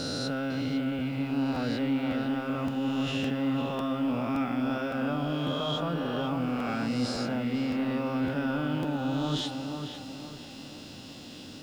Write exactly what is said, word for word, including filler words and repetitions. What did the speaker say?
السليم وزين لهم الشيطان أعمالهم فصدهم عن السبيل وكانوا